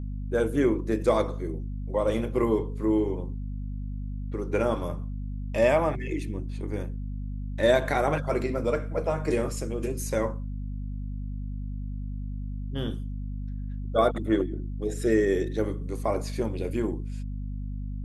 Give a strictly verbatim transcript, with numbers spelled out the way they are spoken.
Já viu The Dogville? Agora indo pro, pro, pro drama. É ela mesma, deixa eu ver. É, caramba, cara, o Game adora botar uma criança, meu Deus do céu. Hum, Dogville. Você já ouviu falar desse filme? Já viu?